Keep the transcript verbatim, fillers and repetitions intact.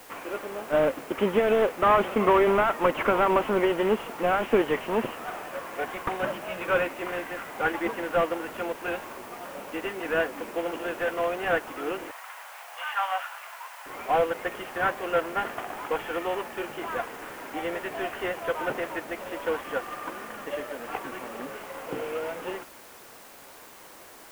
Ee, ikinci yarı daha üstün bir oyunla maçı kazanmasını bildiniz. Neler söyleyeceksiniz? Rakip maçı ikinci gol ettiğimiz, galibiyetimizi aldığımız için mutluyuz. Dediğim gibi futbolumuzun üzerine oynayarak gidiyoruz. İnşallah Aralık'taki final turlarında başarılı olup Türkiye, ilimizi Türkiye çapında temsil etmek için çalışacağız. Teşekkür ederim.